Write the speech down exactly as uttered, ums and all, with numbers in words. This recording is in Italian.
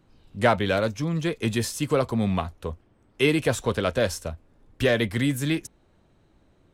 Gabri la raggiunge e gesticola come un matto. Erika scuote la testa. Pierre e Grizzly